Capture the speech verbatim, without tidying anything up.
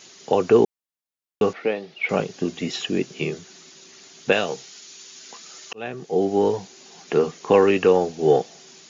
Although her friends tried to dissuade him, Belle climbed over the corridor wall.